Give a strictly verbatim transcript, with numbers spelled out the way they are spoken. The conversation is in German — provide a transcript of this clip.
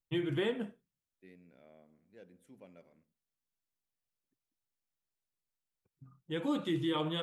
Über wen? Den, ähm, ja, den Zuwanderern. Ja gut, die, die haben ja